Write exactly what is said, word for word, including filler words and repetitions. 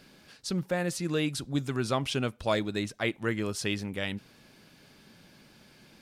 Some fantasy leagues with the resumption of play with these eight regular season games.